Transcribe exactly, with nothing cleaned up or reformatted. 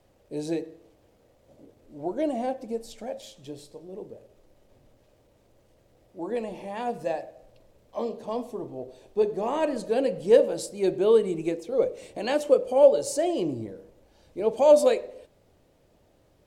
is that we're going to have to get stretched just a little bit. We're going to have that uncomfortable, but God is going to give us the ability to get through it. And that's what Paul is saying here. You know, Paul's like,